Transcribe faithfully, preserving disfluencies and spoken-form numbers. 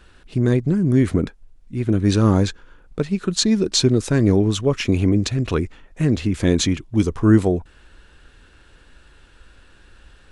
He made no movement, even of his eyes, but he could see that Sir Nathaniel was watching him intently, and, he fancied, with approval.